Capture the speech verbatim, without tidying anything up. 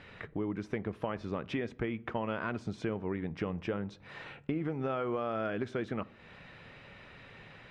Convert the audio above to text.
We will just think of fighters like G S P, Conor, Anderson Silva, or even John Jones. Even though uh, it looks like he's going to